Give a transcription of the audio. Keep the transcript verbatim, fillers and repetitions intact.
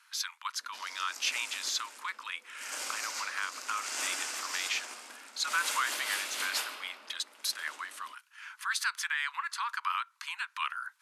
And what's going on changes so quickly, I don't want to have out-of-date information. So that's why I figured it's best that we just stay away from it. First up today, I want to talk about peanut butter.